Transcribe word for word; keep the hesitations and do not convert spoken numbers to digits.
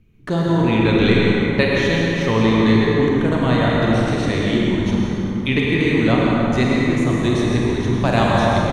Come on റീഡറിലെ ടെക്ഷൻ ഷോലെയുടെ ഉത്കടമായ ദൃശ്യശൈലിയെക്കുറിച്ചും ഇടയ്ക്കിടെയുള്ള ജനകീയ സന്ദേശത്തെക്കുറിച്ചും പരാമർശിക്കുന്നു.